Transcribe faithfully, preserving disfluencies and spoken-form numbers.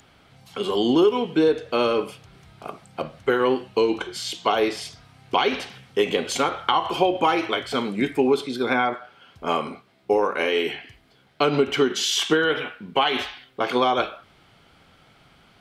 There's a little bit of uh, a barrel oak spice bite. Again, it's not alcohol bite like some youthful whiskey is going to have, um, or a unmatured spirit bite like a lot of